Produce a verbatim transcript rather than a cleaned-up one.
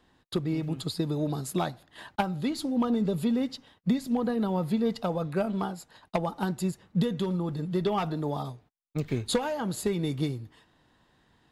to be able to save a woman's life. And this woman in the village, this mother in our village, our grandmas, our aunties, they don't know them. They don't have the know-how. Okay. So I am saying again,